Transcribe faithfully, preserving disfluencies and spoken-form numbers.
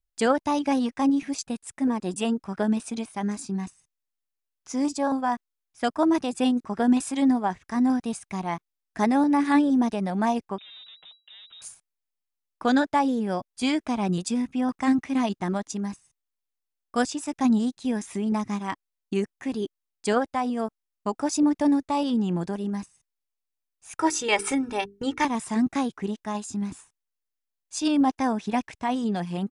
上体が床に伏してつくまで前こごめするさまします。通常は、そこまで前こごめするのは不可能ですから、可能な範囲までの前ここの体位をじゅうからにじゅうびょうかんくらい保ちます。ご静かに息を吸いながら、ゆっくり上体をお腰元の体位に戻ります。少し休んでにからさんかい繰り返します。C 股を開く体位の変